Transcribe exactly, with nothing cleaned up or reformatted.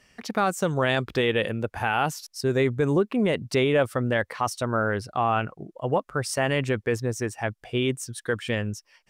talked about some ramp data in the past. So they've been looking at data from their customers on what percentage of businesses have paid subscriptions